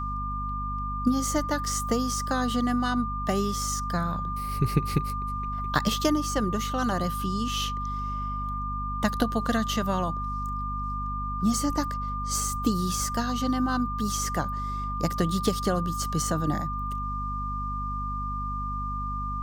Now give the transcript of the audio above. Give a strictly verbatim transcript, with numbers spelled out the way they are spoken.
Mně se tak stejská, že nemám pejska. A ještě než jsem došla na refíš, tak to pokračovalo. Mně se tak stýská, že nemám píska, jak to dítě chtělo být spisovné.